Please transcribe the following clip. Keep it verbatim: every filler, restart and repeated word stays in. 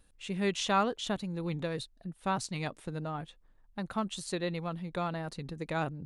She heard Charlotte shutting the windows and fastening up for the night, unconscious of anyone who had gone out into the garden.